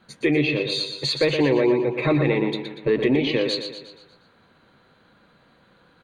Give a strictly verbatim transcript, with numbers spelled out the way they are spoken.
It's delicious, especially when accompanied by the delicious